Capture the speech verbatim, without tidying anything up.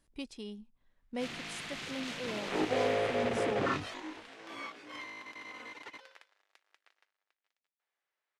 Pity, make it stifling air all things soul.